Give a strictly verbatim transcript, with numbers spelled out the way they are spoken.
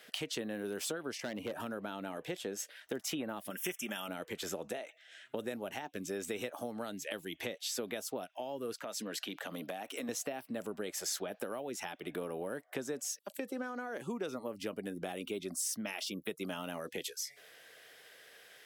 kitchen and their servers trying to hit one hundred mile an hour pitches, they're teeing off on fifty mile an hour pitches all day. Well, then what happens is they hit home runs every pitch. So guess what? All those customers keep coming back, and the staff never breaks a sweat. They're always happy to go to work because it's a fifty mile an hour. Who doesn't love jumping in the batting cage and smashing fifty mile an hour pitches?